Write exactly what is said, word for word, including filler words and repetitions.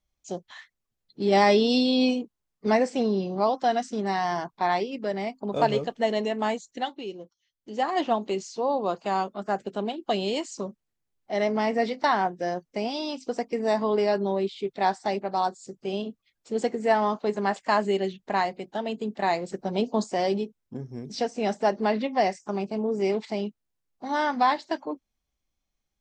E aí, mas assim, voltando assim na Paraíba, né? Como eu falei, Aham. Campina Grande é mais tranquilo. Já João Pessoa, que é uma cidade que eu também conheço, ela é mais agitada. Tem, se você quiser rolê à noite pra sair pra balada, você tem. Se você quiser uma coisa mais caseira de praia, porque também tem praia, você também consegue. Uhum. Existe assim, é uma cidade mais diversa, também tem museus, tem uma vasta cultura.